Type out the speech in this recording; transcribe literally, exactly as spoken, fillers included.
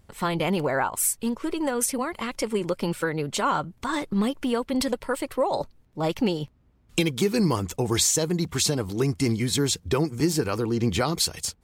find anywhere else, including those who aren't actively looking for a new job, but might be open to the perfect role, like me. In a given month, over seventy percent of LinkedIn users don't visit other leading job sites.